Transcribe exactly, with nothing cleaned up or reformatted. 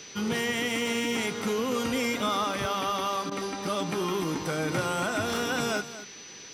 में खूनी आया कबूतर